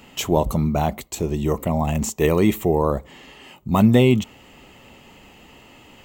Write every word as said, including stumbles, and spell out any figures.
Welcome back to the York Alliance Daily for Monday,